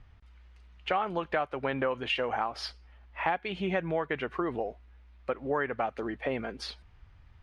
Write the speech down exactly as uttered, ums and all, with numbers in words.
John looked out the window of the show house, happy he had mortgage approval, but worried about the repayments.